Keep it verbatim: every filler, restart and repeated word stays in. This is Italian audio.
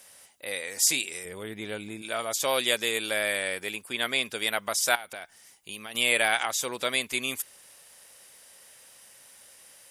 Eh, sì, eh, voglio dire, la, la soglia del, dell'inquinamento viene abbassata in maniera assolutamente ininf-